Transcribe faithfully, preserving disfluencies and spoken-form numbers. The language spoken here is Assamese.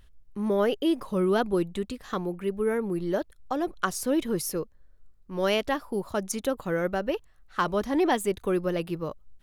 মই এই ঘৰুৱা বৈদ্যুতিক সামগ্ৰীবোৰৰ মূল্যত অলপ আচৰিত হৈছোঁ। মই এটা সুসজ্জিত ঘৰৰ বাবে সাৱধানে বাজেট কৰিব লাগিব।